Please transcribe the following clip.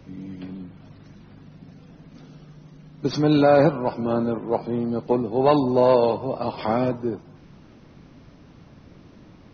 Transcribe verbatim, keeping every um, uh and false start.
بسم الله الرحمن الرحيم. قل هو الله أحد